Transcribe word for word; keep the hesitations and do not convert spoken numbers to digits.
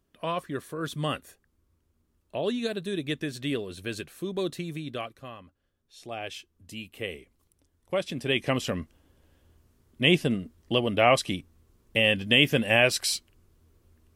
off your first month. All you got to do to get this deal is visit FuboTV.com slash DK. Question today comes from Nathan Lewandowski, and Nathan asks,